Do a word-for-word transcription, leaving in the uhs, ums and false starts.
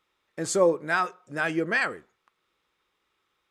And so now, now you're married.